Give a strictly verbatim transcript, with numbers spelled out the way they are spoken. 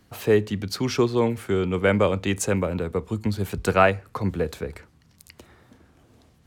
fällt die Bezuschussung für November und Dezember in der Überbrückungshilfe drei komplett weg.